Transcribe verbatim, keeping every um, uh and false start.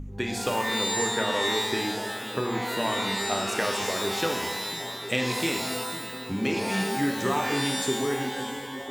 Based on in the workout or what they heard from uh, scouts about his shoulder. And again, maybe you're dropping him to where he